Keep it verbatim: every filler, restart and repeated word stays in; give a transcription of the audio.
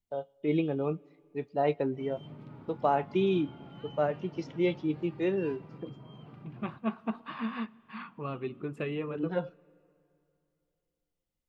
Feeling alone reply कर दिया। तो पार्टी तो पार्टी किस लिए की थी फिर? वाह बिल्कुल सही है मतलब। मतलब